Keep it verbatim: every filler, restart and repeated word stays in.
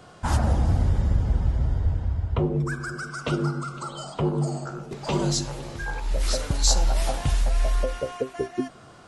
Aku rasa